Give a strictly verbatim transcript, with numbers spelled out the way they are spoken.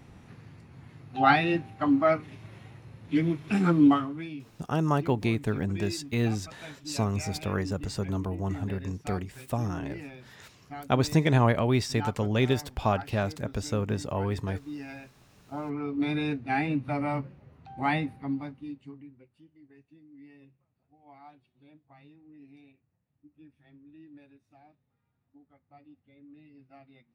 White, Kambar, I'm Michael Gaither, and this is Songs and Stories, episode number one hundred thirty-five. I was thinking how I always say that the latest podcast episode is always my...